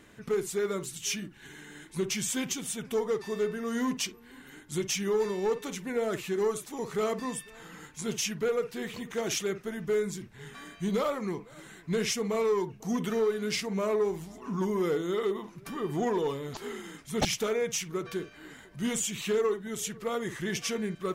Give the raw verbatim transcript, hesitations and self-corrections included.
pet sedam, znači, znači sećam se toga ko da je bilo juče. Znači ono, otačbina, herojstvo, hrabrost, znači bela tehnika, šleper i benzin. I naravno, nešto malo gudro i nešto malo luve, vulo. Znači šta reći, brate, bio si heroj, bio si pravi hrišćanin, brate.